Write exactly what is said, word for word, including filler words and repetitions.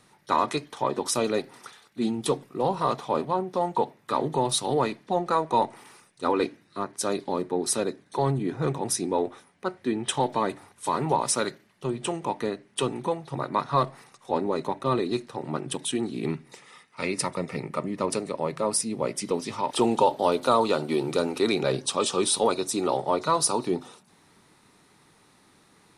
打擊台獨勢力，連續攞下台灣當局九個所謂邦交國，有力壓制外部勢力干預香港事務，不斷挫敗反華勢力對中國嘅進攻同埋抹黑，捍衛國家利益同民族尊嚴。喺習近平敢於鬥爭嘅外交思維指導之下，中國外交人員近幾年嚟採取所謂嘅戰狼外交手段。